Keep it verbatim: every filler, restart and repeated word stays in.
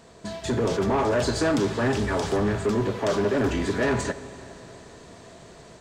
To build the Model S assembly plant in California for the Department of Energy's Advanced